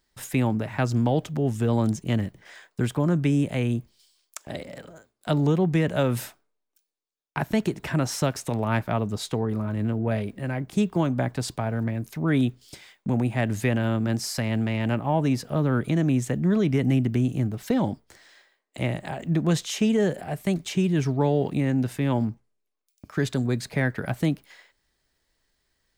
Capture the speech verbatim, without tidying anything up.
film that has multiple villains in it, there's going to be a, a a little bit of, I think it kind of sucks the life out of the storyline in a way. And I keep going back to Spider-Man three when we had Venom and Sandman and all these other enemies that really didn't need to be in the film. And it was Cheetah, I think Cheetah's role in the film, Kristen Wiig's character, I think